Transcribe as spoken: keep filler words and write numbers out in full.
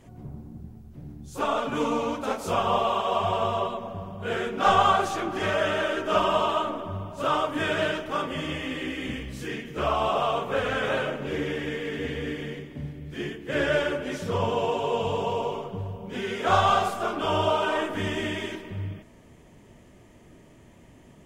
Salutat sam pred našim djedom, zavjeta mi всегда верни. Теперь ничто не остановит.